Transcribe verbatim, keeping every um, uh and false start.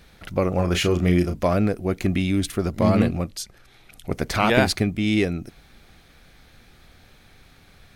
About it, one of the shows, maybe the bun, what can be used for the bun, mm-hmm. and what's what the toppings yeah. can be, and